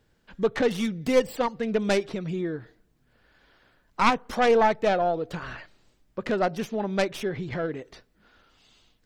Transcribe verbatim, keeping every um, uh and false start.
because you did something to make Him hear. I pray like that all the time because I just want to make sure He heard it.